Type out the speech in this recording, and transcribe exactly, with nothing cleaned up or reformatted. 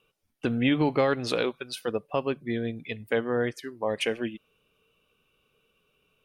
The Mughal Gardens opens for the public viewing in February through March every year.